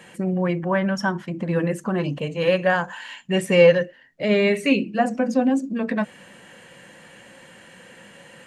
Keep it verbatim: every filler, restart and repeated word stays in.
muy buenos anfitriones con el que llega, de ser, eh, sí, las personas, lo que